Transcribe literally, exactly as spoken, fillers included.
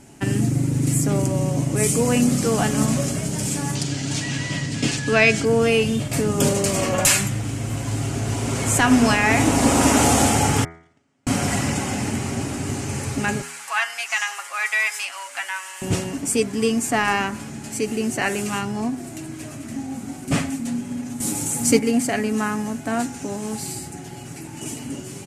So we're going to ano we're going to somewhere mag kuan mi kanang mag-order mi o kanang sidling sa sidling sa alimango sidling sa alimango tapos